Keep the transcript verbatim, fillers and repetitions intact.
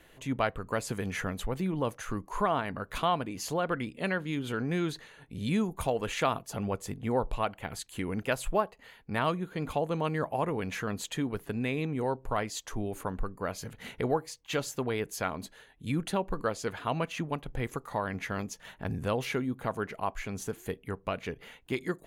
To you by Progressive Insurance. Whether you love true crime or comedy, celebrity interviews or news, you call the shots on what's in your podcast queue. And guess what? Now you can call them on your auto insurance too with the Name Your Price tool from Progressive. It works just the way it sounds. You tell Progressive how much you want to pay for car insurance, and they'll show you coverage options that fit your budget. Get your